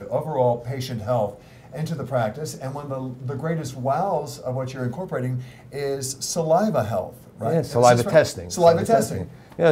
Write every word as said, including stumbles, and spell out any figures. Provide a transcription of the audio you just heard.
overall patient health into the practice. And one of the, the greatest wows of what you're incorporating is saliva health, right? Yeah, saliva testing. Saliva, saliva testing. testing.